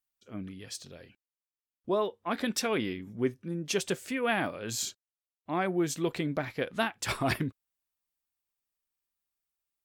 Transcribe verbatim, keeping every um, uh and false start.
only yesterday. Well, I can tell you, within just a few hours, I was looking back at that time